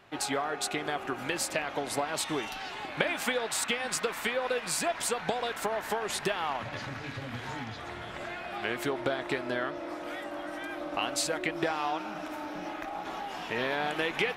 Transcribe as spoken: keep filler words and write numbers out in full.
Its yards came after missed tackles last week. Mayfield scans the field and zips a bullet for a first down. Mayfield back in there on second down. And they get